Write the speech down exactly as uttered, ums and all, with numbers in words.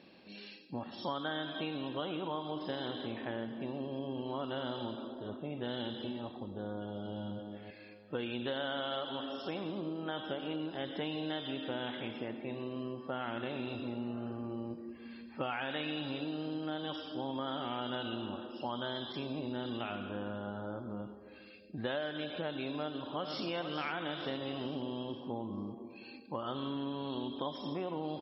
محصنات غير مسافحات ولا متخذات أخدان فإذا أحصن فإن أتين بفاحشة فعليهن فعليهن نصف ما على المحصنات من العذاب ذلك لمن خشي العنة منكم وأن تصبروا